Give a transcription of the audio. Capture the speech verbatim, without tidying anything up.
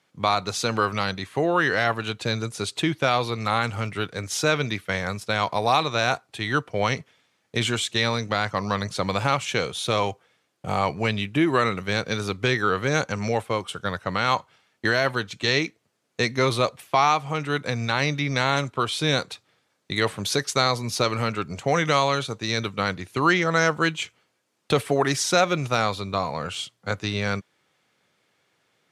By December of ninety-four, your average attendance is two thousand nine hundred seventy fans. Now, a lot of that, to your point, is you're scaling back on running some of the house shows. So uh, when you do run an event, it is a bigger event and more folks are going to come out. Your average gate, it goes up five hundred ninety-nine percent. You go from six thousand seven hundred twenty dollars at the end of ninety-three on average to forty-seven thousand dollars at the end.